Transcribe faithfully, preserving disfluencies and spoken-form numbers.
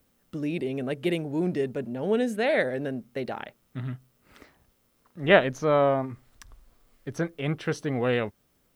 bleeding and like getting wounded, but no one is there, and then they die. Mm-hmm. Yeah, it's um, it's an interesting way of